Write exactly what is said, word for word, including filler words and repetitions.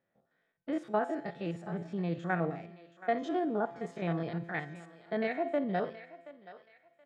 This wasn't a case of a teenage runaway. Benjamin loved his family and friends, and there had been no